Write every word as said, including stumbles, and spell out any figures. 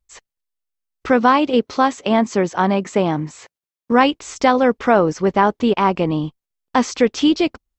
Provide A-plus answers on exams. Write stellar prose without the agony. A strategic